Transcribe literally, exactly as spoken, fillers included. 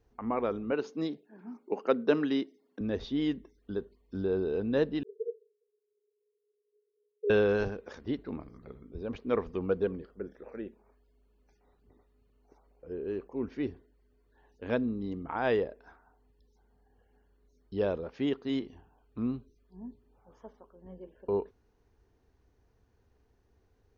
عمار المرسني وقدم لي نشيد للنادي. أه خديته، ما لازمش نرفضه ما دامني قبلت الاخرين. يقول فيه: غني معايا يا رفيقي. وصفق النادي الفريق.